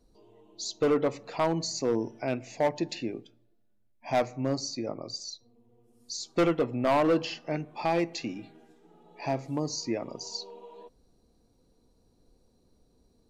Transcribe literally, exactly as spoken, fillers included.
Spirit of counsel and fortitude, have mercy on us. Spirit of knowledge and piety, have mercy on us.